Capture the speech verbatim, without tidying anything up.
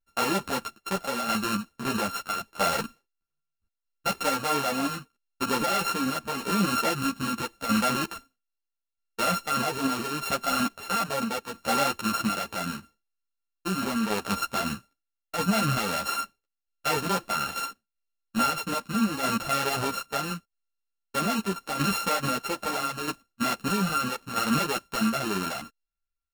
a lopott csokoládéd rugasztással. Meg kell vallanom, hogy az első napon én is együttműködtem velük, de aztán azon az éjszakán háborgatott a lelkiismeretem. Úgy gondolkoztam, ez nem helyes, ez lopás. Másnap mindent helyrehoztam, de nem tudtam visszaadni a csokoládét, mert néhányat már megettem belőle.